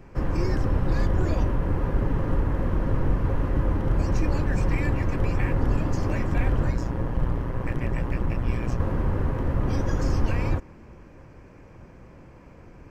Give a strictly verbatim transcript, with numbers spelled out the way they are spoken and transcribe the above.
is liberal. Don't you understand you can be at little slave factories and, and, and, and use uber slave